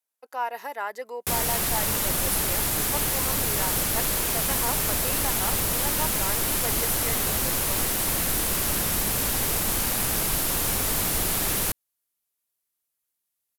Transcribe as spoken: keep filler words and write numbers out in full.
सर्वकारः राजगोपालाचारीवर्यस्य उपक्रमं निराकरोत्। ततः पटेलः पुनः गान्धीवर्यस्य नेतृत्वं